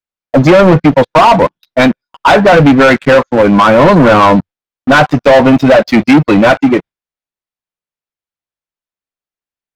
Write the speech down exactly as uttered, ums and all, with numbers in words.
and dealing with people's problems. And I've got to be very careful in my own realm not to delve into that too deeply, not to get